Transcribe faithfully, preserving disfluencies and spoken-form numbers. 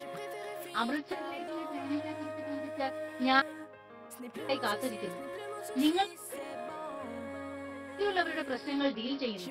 അമൃത്സറിലേക്ക് ഞാൻ കാത്തിരിക്കുന്നു. നിങ്ങളുള്ളവരുടെ പ്രശ്നങ്ങൾ ഡീൽ ചെയ്യുന്നു.